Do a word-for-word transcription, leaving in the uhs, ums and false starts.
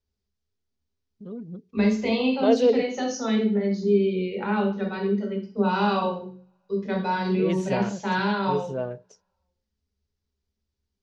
Uhum. Mas tem aquelas Mas ele. diferenciações, né, de ah, o trabalho intelectual, o trabalho Exato, braçal. exato.